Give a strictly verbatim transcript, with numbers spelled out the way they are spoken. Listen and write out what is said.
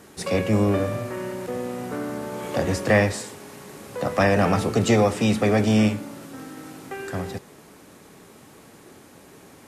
schedule, tak ada stres, tak payah nak masuk kerja office pagi-pagi. Kan macam